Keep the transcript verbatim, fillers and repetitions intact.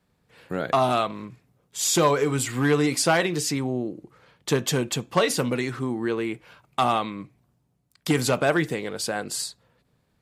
Right. Um, so it was really exciting to see well, to, to to play somebody who really um, gives up everything in a sense